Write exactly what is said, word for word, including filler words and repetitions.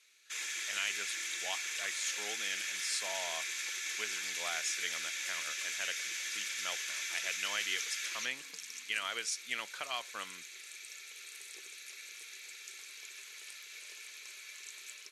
And I just walked, I strolled in and saw Wizarding Glass sitting on that counter and had a complete meltdown. I had no idea it was coming. You know, I was, you know, cut off from